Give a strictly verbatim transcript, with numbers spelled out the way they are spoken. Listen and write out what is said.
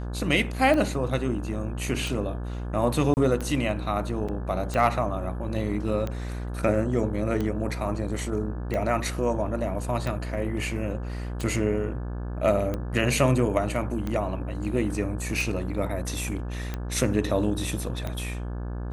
是没拍的时候他就已经去世了，然后最后为了纪念他就把他加上了。然后那有一个很有名的荧幕场景，就是两辆车往这两个方向开，于是就是呃人生就完全不一样了嘛，一个已经去世了，一个还继续顺这条路继续走下去。